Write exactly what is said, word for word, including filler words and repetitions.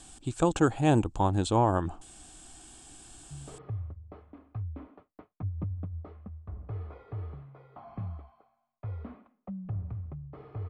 He felt her hand upon his arm.